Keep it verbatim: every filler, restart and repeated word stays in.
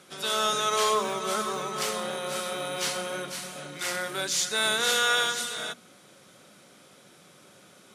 نوشتم